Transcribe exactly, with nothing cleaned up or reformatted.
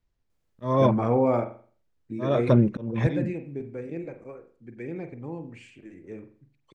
لما اه. هو لا لا، كان كان الحته رهيب. دي بتبين لك اه بتبين لك ان هو مش يعني